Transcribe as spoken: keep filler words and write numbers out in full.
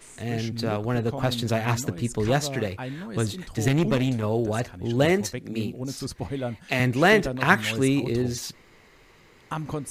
And uh, one of the questions I asked the people yesterday was, does anybody know what Lent means? And Lent actually is